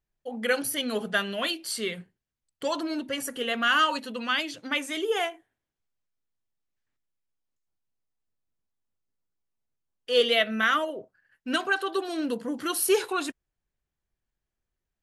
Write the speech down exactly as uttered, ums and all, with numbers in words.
O Grão-Senhor da Noite, todo mundo pensa que ele é mau e tudo mais, mas ele é. Ele é mau, não pra todo mundo, pro, pro círculo de.